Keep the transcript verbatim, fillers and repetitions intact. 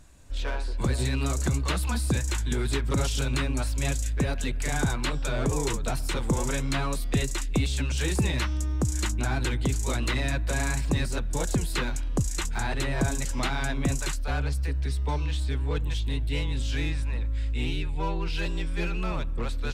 В одиноком космосе люди брошены на смерть. Вряд ли кому-то удастся вовремя успеть. Ищем жизни на других планетах, не заботимся о реальных моментах старости. Ты вспомнишь сегодняшний день из жизни, и его уже не вернуть. Просто